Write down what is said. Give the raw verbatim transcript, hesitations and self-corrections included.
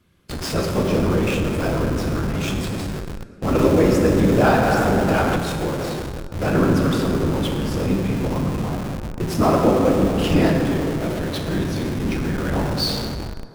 successful generation of veterans in our nation's history. One of the ways they do that is through adaptive sports. Veterans are some of the most resilient people on the planet. It's not about what you can do after experiencing injury or illness.